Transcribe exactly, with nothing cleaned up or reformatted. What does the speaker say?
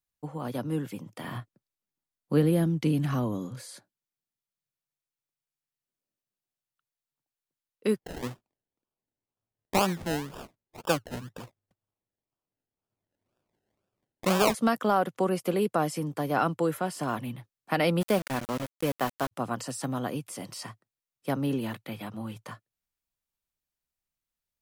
puhua ja mylvintää. William Dean Howells. Yksi. Vanhuus totempi. Kun Ross MacLeod puristi liipaisinta ja ampui fasaanin, hän ei mitenkään voinut tietää tappavansa samalla itsensä ja miljardeja muita.